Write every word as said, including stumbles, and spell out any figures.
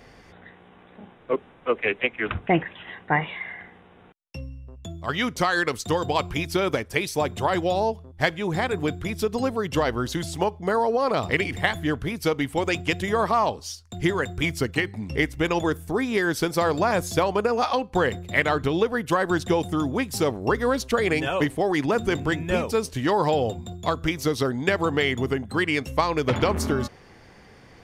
Okay, thank you. Thanks. Bye. Are you tired of store-bought pizza that tastes like drywall? Have you had it with pizza delivery drivers who smoke marijuana and eat half your pizza before they get to your house? Here at Pizza Kitten, it's been over three years since our last salmonella outbreak, and our delivery drivers go through weeks of rigorous training no. before we let them bring no. pizzas to your home. Our pizzas are never made with ingredients found in the dumpsters